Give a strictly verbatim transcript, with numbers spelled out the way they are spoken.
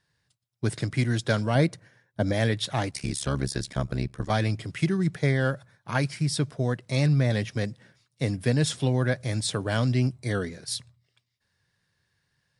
With computers done right, a managed I T services company providing computer repair, I T support, and management in Venice, Florida, and surrounding areas.